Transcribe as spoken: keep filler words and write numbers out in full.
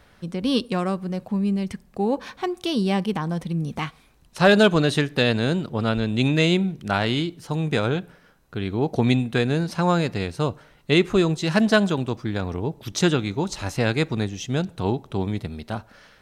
이들이 여러분의 고민을 듣고 함께 이야기 나눠드립니다. 사연을 보내실 때는 원하는 닉네임, 나이, 성별, 그리고 고민되는 상황에 대해서 에이포 용지 한 장 정도 분량으로 구체적이고 자세하게 보내주시면 더욱 도움이 됩니다.